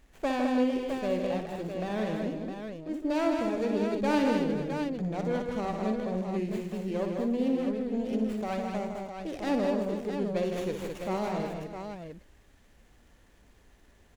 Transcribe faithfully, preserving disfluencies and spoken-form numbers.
Family said absent Marion was now gathered in the dining room, another apartment on whose physiognomy written in cipher the annals of the vivacious tribe.